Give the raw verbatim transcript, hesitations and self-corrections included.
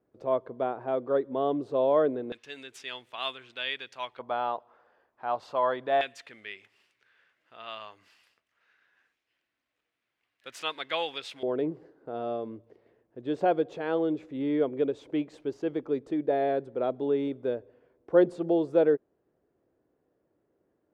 talk about how great moms are, and then the tendency on Father's Day to talk about how sorry dads can be. Um, that's not my goal this morning. Um, I just have a challenge for you. I'm going to speak specifically to dads, but I believe the principles that are